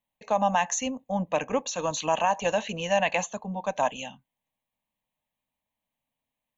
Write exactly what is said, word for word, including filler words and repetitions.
com a màxim un per grup segons la ràtio definida en aquesta convocatòria.